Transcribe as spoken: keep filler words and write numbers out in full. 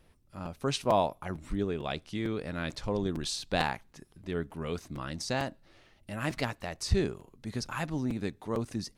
uh, first of all, I really like you, and I totally respect their growth mindset. And I've got that too, because I believe that growth is